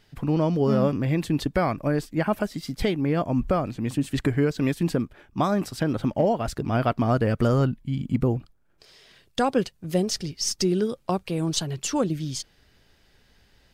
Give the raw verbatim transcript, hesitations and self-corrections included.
på nogle områder mm. med hensyn til børn. Og jeg, jeg har faktisk et citat mere om børn, som jeg synes, vi skal høre, som jeg synes er meget interessant, og som overraskede mig ret meget, da jeg bladrede i, i bogen. Dobbelt vanskeligt stillede opgaven sig naturligvis.